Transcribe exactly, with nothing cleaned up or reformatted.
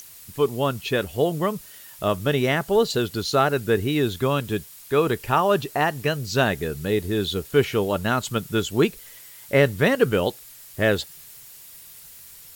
Foot one Chet Holmgren of Minneapolis has decided that he is going to go to college at Gonzaga, made his official announcement this week. And Vanderbilt has